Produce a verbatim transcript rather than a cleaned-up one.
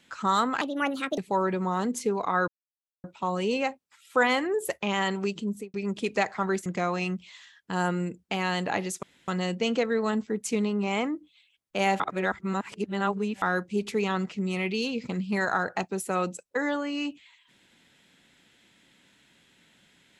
com. I'd be more than happy to forward them on to our poly friends, and we can see if we can keep that conversation going. Um, and I just want to thank everyone for tuning in. If I'll be our Patreon community, you can hear our episodes early.